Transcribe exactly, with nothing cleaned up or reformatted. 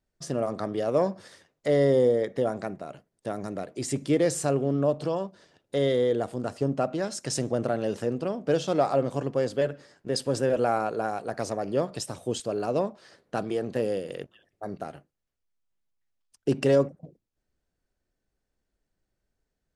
si no lo han cambiado, eh, te va a encantar, te va a encantar. Y si quieres algún otro, eh, la Fundación Tapias, que se encuentra en el centro, pero eso lo- a lo mejor lo puedes ver después de ver la, la, la Casa Batlló, que está justo al lado, también te, te va a encantar. Y creo